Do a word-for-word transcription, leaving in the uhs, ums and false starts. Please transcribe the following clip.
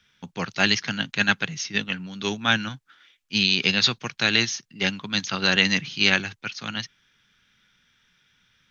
o portales que han, que han aparecido en el mundo humano y en esos portales le han comenzado a dar energía a las personas